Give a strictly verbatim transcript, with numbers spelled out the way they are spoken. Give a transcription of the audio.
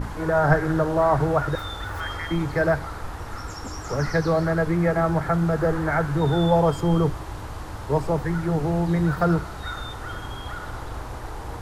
لا إله إلا الله وحده لا شريك له وأشهد أن نبينا محمدا عبده ورسوله وصفيه من خلقه